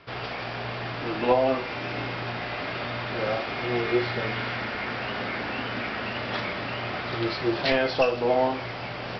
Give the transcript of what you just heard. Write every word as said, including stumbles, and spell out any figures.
The blowing. Yeah, move this thing. So just his hands start blowing.